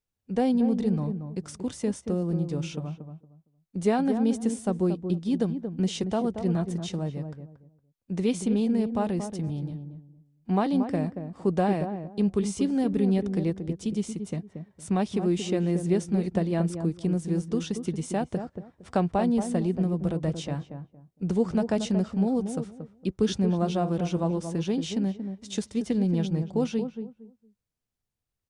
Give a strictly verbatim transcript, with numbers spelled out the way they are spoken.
Да и не мудрено, экскурсия стоила недешево. Диана вместе с собой и гидом насчитала тринадцать человек. Две семейные пары из Тюмени. Маленькая, худая, импульсивная брюнетка лет пятидесяти, смахивающая на известную итальянскую кинозвезду шестидесятых, в компании солидного бородача. Двух накачанных молодцев и пышной моложавой рыжеволосой женщины с чувствительной нежной кожей.